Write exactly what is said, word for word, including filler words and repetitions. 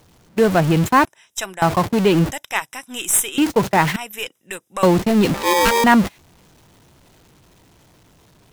đưa vào hiến pháp, trong đó có quy định tất cả các nghị sĩ của cả hai viện được bầu theo nhiệm kỳ năm năm